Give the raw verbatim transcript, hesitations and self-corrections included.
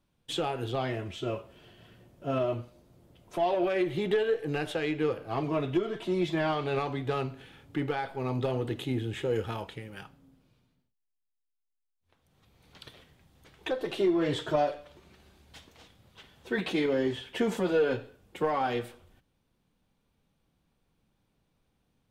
side as I am. So um, follow away. He did it, and that's how you do it. I'm going to do the keys now, and then I'll be done. Be back when I'm done with the keys and show you how it came out. Got the keyways cut. Three keyways, two for the drive.